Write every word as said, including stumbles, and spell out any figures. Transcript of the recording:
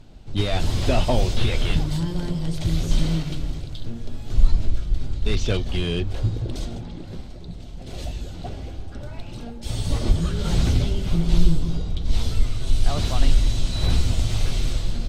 Yeah, the whole chicken. An ally has been slain. They're so good. That was funny.